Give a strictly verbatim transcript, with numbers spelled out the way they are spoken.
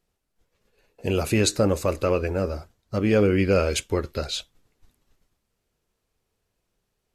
En la fiesta no faltaba de nada, había bebida a espuertas.